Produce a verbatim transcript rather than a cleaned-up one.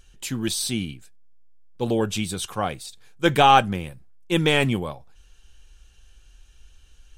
to receive the Lord Jesus Christ, the God-man, Emmanuel.